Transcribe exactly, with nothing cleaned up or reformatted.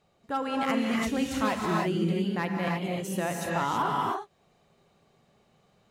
Go in and literally type leading magnet in the search bar.